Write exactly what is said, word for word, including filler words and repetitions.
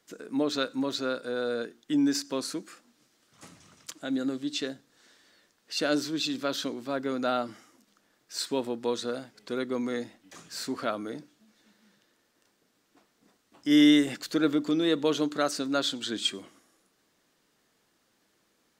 może, może inny sposób, a mianowicie chciałem zwrócić waszą uwagę na Słowo Boże, którego my słuchamy i które wykonuje Bożą pracę w naszym życiu.